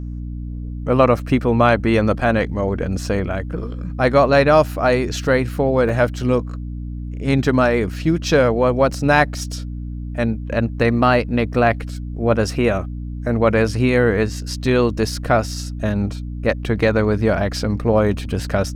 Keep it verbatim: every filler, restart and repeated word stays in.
a lot of people might be in the panic mode and say like, I got laid off, I straightforward have to look into my future, what, what's next? And, and they might neglect what is here. And what is here is still discuss and get together with your ex-employee to discuss